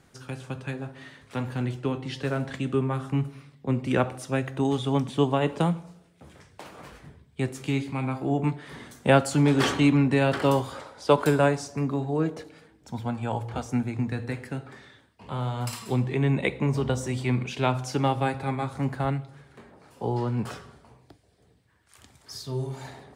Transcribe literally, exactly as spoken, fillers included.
Kreisverteiler. Dann kann ich dort die Stellantriebe machen und die Abzweigdose und so weiter. Jetzt gehe ich mal nach oben. Er hat zu mir geschrieben, der hat auch Sockelleisten geholt. Jetzt muss man hier aufpassen wegen der Decke. Äh, und Innenecken, sodass ich im Schlafzimmer weitermachen kann. Und so.